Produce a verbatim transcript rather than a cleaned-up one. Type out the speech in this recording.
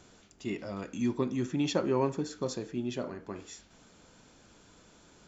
okay uh you con~ you finish up your one first cause I finish up my points